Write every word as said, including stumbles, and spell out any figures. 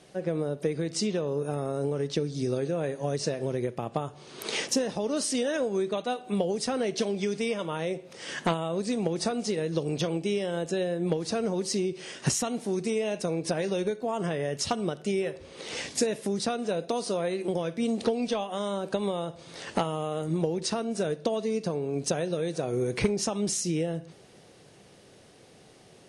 咁啊，俾佢知道啊、呃，我哋做兒女都係愛錫我哋嘅爸爸。即係好多事咧，我會覺得母親係重要啲，係咪？啊、呃，好似母親節係隆重啲啊，即係母親好似辛苦啲啊，同仔女嘅關係係親密啲啊。即係父親就多數喺外邊工作啊，咁啊啊母親就多啲同仔女就傾心事啊。